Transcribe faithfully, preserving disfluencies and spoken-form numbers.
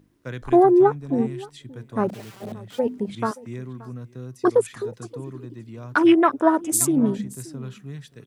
care pretutindene ești și pe toate le punești, vistierul bunătăților și dătătorule de viață, vine și te sălășluiește.